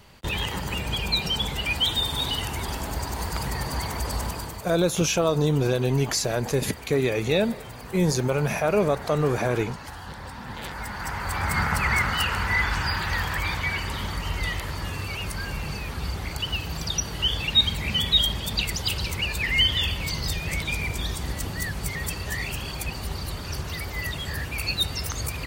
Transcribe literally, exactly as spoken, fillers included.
Ala s ucraḍ n yimdanen i yesɛan tafekka yeɛyan i nezmer ad nḥareb aṭṭan n ubeḥri.